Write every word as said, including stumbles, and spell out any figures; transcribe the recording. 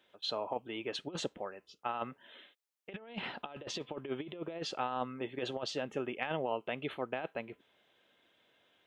So hopefully you guys will support it. Um, anyway, uh, that's it for the video, guys. Um, if you guys watch it until the end, well, thank you for that. Thank you.